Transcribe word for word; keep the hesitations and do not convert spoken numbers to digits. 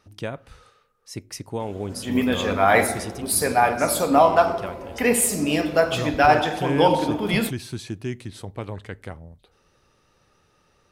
Cap, c'est quoi en gros une de Minas Gerais, no cenário nacional, dá crescimento da atividade econômica do turismo. Les sociétés qui ne sont pas dans le C A C quarante.